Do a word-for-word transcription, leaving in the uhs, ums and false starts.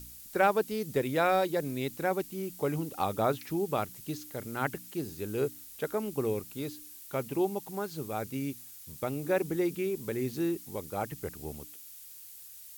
نتراوتی دٔریاو یا نیتراوتی کۄلہِ ہُنٛد آغاز چھُ بھارت کِس کرناٹک کِس ضلعہٕ چکمگلورو کِس کدرمukھ منٛز وادی بنگریبلیگے بلیز و گھاٹہٕ پٮ۪ٹھٕ گوٚمُت۔